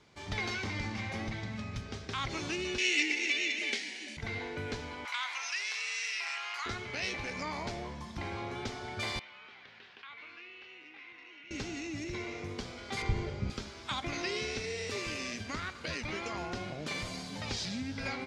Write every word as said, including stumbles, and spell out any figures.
I believe, I believe my baby gone. I believe, I believe my baby gone. She left